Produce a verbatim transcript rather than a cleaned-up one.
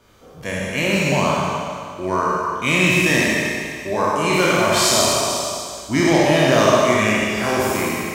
then anyone or anything or even ourselves, we will end up in a healthy